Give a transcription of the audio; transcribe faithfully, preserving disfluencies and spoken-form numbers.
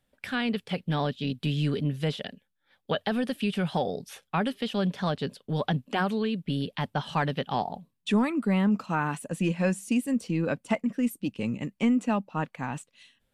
kind of technology do you envision? Whatever the future holds, artificial intelligence will undoubtedly be at the heart of it all. Join Graham Class as he hosts season two of Technically Speaking, an Intel podcast,